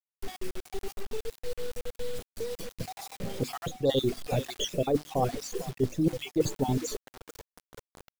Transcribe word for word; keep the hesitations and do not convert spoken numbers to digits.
The first day I took five pies, the two biggest ones.